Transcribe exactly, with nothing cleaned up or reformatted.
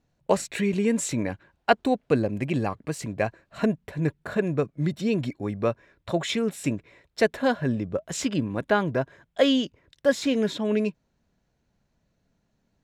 ꯑꯣꯁꯇ꯭ꯔꯦꯂꯤꯌꯟꯁꯤꯡꯅ ꯑꯇꯣꯞꯄ ꯂꯝꯗꯒꯤ ꯂꯥꯛꯄꯁꯤꯡꯗ ꯍꯟꯊꯅ ꯈꯟꯕ ꯃꯤꯠꯌꯦꯡꯒꯤ ꯑꯣꯏꯕ ꯊꯧꯁꯤꯜꯁꯤꯡ ꯆꯠꯊꯍꯜꯂꯤꯕ ꯑꯁꯤꯒꯤ ꯃꯇꯥꯡꯗ ꯑꯩ ꯇꯁꯦꯡꯅ ꯁꯥꯎꯅꯤꯡꯉꯤ ꯫